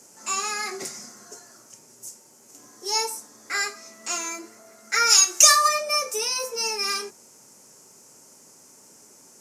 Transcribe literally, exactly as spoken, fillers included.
And yes, I am. I am going to Disneyland.